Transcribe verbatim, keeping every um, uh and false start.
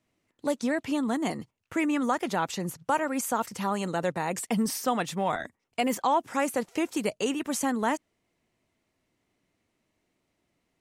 Like European linen, premium luggage options, buttery soft Italian leather bags, and so much more. And is all priced at fifty to eighty percent less.